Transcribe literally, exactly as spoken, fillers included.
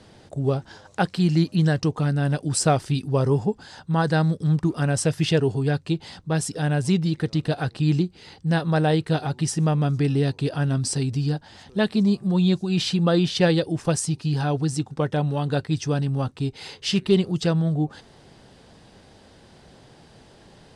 kuwa akili inatokana na usafi wa roho. Maadamu mtu anasafisha roho yake, basi anazidi katika akili na malaika akisimama mbele yake anamsaidia. Lakini mwenye kuishi maisha ya ufasiki hawezi kupata mwanga kichwani mwake. Shikeni ucha Mungu